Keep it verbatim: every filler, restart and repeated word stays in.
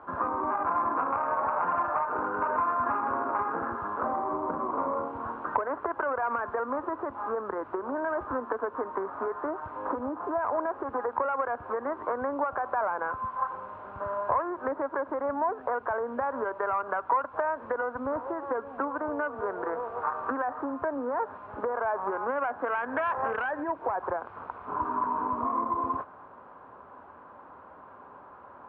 Con este programa del mes de septiembre de mil novecientos ochenta y siete se inicia una serie de colaboraciones en lengua catalana. Hoy les ofreceremos el calendario de la onda corta de los meses de octubre y noviembre y las sintonías de Radio Nueva Zelanda y Radio cuatro.